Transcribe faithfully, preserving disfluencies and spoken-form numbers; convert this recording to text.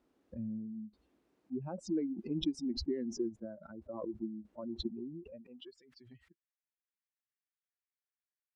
And we had some interesting experiences that I thought would be funny to me and interesting to